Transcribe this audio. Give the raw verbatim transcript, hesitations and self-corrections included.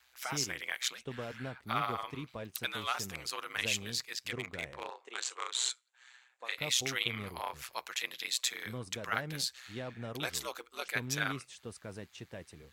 fascinating, actually. Um, and the last thing is automation is, is giving people, I suppose, a stream of opportunities to, to practice. Let's look, look at um,